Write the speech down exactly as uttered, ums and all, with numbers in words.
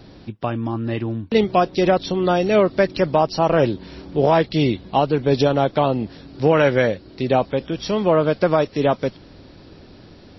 պայմաններում։ Իմ պատկերացումն այն է, որ պետք է բացառել ուղղակի ադրբեջանական որևէ տիրապետություն, որովհետև այդ տիրապետությունը